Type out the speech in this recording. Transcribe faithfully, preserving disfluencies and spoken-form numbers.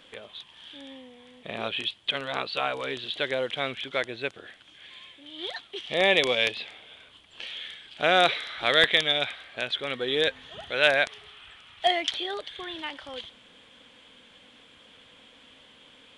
else. Mm. And she's turned around sideways and stuck out her tongue. She looked like a zipper. Anyways, uh, I reckon uh, that's going to be it for that. Uh, killed forty-nine cold.